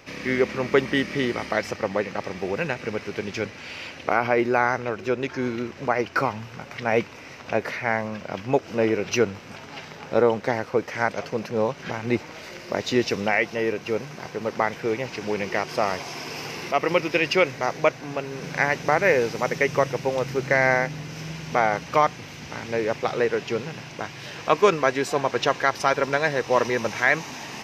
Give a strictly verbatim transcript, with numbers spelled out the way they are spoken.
คือพนมเปญปีพีแบบไปสับประมาณอย่างกับประมูลนั่นนะเป็นตัวนี้ชนและไฮลานรถยนต์นี่คือใบกองในคางมุกในรถยนต์โรงการคอยขาดทุนทั้งหมดบ้านนี่ไปเชียร์จมในในรถยนต์เป็นบานคือเนี่ยจมูกหนึ่งกาบทรายเป็นตัวนี้ชนบัดมันอาจบ้าได้สามารถใกล้กอดกับพงศ์ฟื้นกาบ่ากอดในปลาเลยรถยนต์นะบ่เอาก้นบ่อยู่สมมาประชอบกาบทรายตรำนั้นให้พอมีบรรทัย